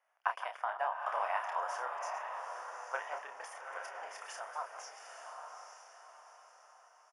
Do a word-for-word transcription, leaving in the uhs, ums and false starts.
I can't find out, although I asked all the servants. But it has been missing from its place for some months.